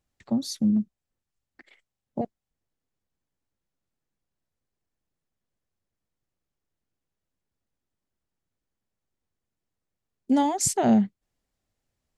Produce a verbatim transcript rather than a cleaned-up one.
consumo. Nossa,